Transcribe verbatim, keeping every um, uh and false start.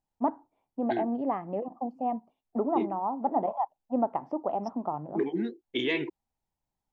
Mất, nhưng mà Ừm. em nghĩ là nếu em không xem, đúng là Ừm. nó vẫn ở đấy thật, nhưng mà cảm xúc của em nó không còn nữa. Đúng, ý anh